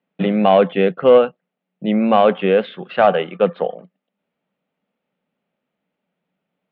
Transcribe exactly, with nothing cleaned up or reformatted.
鳞毛蕨科鳞毛蕨属下的一个种。